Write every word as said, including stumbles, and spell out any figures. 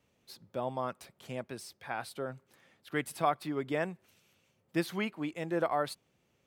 Belmont campus pastor. It's great to talk to you again. This week we ended our